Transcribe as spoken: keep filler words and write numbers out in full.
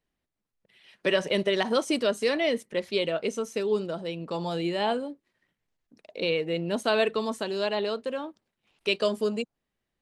Pero entre las dos situaciones prefiero esos segundos de incomodidad, eh, de no saber cómo saludar al otro, que confundir